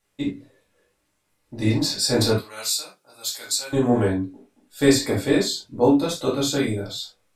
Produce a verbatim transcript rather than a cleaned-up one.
Dins, sense aturar-se a descansar ni un moment, fes què fes, voltes totes seguides.